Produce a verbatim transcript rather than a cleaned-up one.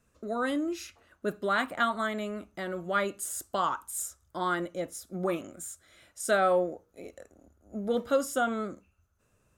orange with black outlining and white spots on its wings. So we'll post some